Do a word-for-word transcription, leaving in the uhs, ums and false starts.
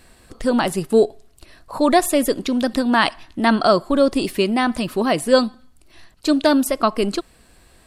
thương mại dịch vụ. Khu đất xây dựng trung tâm thương mại nằm ở khu đô thị phía nam thành phố Hải Dương. Trung tâm sẽ có kiến trúc